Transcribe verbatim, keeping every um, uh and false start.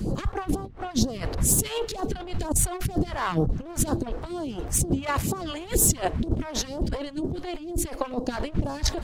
Aprovar o projeto sem que a tramitação federal nos acompanhe seria a falência do projeto, ele não poderia ser colocado em prática